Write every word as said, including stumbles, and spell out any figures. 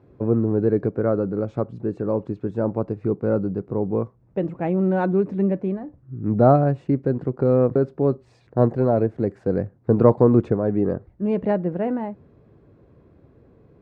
Având în vedere că perioada de la șaptesprezece la optsprezece ani poate fi o perioadă de probă. Pentru că ai un adult lângă tine? Da, și pentru că îți poți antrena reflexele pentru a conduce mai bine. Nu e prea devreme?